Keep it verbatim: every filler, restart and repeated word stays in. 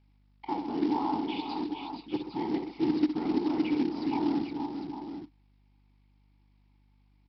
As I watched, the planet seemed to grow larger and smaller.